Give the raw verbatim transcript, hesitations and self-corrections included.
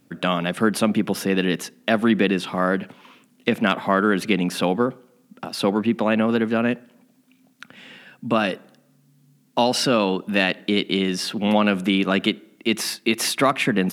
done. I've heard some people say that it's every bit as hard, if not harder, as getting sober. Uh, sober people I know that have done it. But also that it is one of the, like it, it's it's structured in